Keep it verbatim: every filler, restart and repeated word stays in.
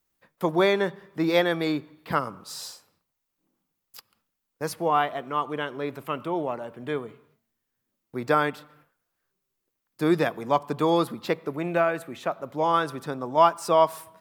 for when the enemy comes. That's why at night we don't leave the front door wide open, do we? We don't do that. We lock the doors, we check the windows, we shut the blinds, we turn the lights off.